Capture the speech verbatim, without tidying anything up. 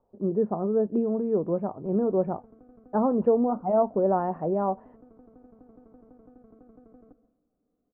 你对房子的利用率有多少？也没有多少。然后你周末还要回来，还要